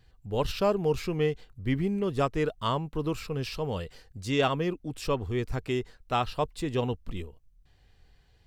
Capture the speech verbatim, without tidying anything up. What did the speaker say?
বর্ষার মরশুমে বিভিন্ন জাতের আম প্রদর্শনের সময় যে আমের উৎসব হয়ে থাকে, তা সবচেয়ে জনপ্রিয়।